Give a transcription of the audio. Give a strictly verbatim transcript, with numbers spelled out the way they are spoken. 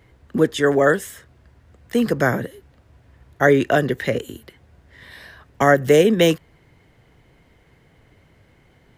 what you're worth? Think about it. Are you underpaid? Are they making